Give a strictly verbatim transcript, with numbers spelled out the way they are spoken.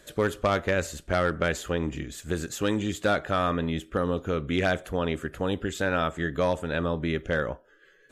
Sports Podcast is powered by Swing Juice. Visit swing juice dot com and use promo code B Hive twenty for twenty percent off your golf and M L B apparel.